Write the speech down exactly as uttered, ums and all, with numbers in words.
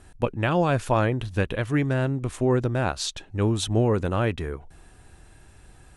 But now I find that every man before the mast knows more than I do.